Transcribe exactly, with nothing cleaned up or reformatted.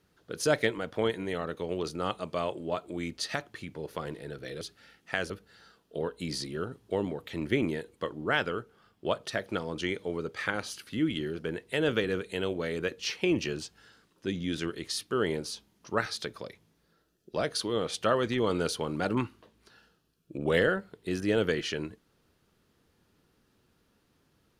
But second, my point in the article was not about what we tech people find innovative, has or easier or more convenient, but rather what technology over the past few years has been innovative in a way that changes the user experience drastically. Lex, we're going to start with you on this one, madam. Where is the innovation?